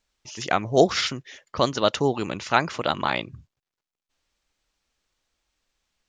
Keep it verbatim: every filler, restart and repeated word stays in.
Schließlich am Hoch'schen Konservatorium in Frankfurt am Main.